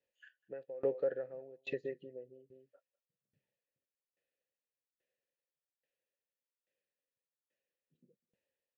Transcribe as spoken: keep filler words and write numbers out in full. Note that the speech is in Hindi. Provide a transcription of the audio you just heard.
मैं फॉलो कर रहा हूँ अच्छे से कि नहीं।